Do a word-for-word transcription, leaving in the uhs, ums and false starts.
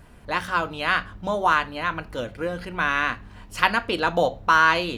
และคราวนี้เมื่อวานนี้มันเกิดเรื่องขึ้นมาฉันน่ะปิดระบบไป